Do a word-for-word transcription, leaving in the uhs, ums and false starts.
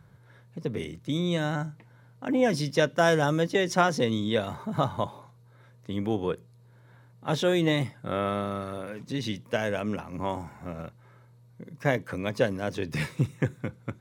迄都袂甜啊！啊，你若是食台南的这炒鳝鱼啊，哈哈，甜不不啊，所以呢，呃，这是台南人吼，呃，较会囥啊，遮尔啊侪甜。